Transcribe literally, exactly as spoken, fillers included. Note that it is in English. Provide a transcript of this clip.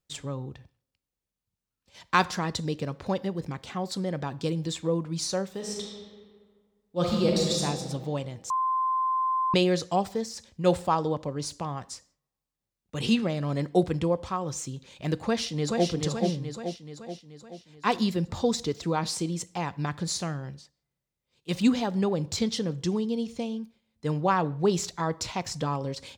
this road. I've tried to make an appointment with my councilman about getting this road resurfaced. Well, he exercises avoidance. Mayor's office, no follow-up or response. But he ran on an open-door policy, and the question is question open to whom. I even posted through our city's app my concerns. If you have no intention of doing anything, then why waste our tax dollars